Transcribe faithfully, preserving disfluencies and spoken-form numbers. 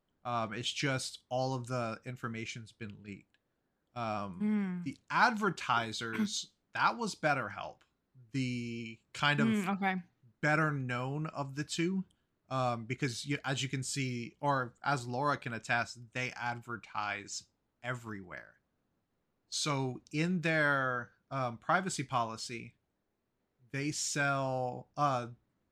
Um, it's just all of the information's been leaked. Um, mm. The advertisers, that was BetterHelp. The kind of mm, okay. better known of the two. Um, because you, as you can see, or as Laura can attest, they advertise everywhere. So in their um, privacy policy, they sell, uh,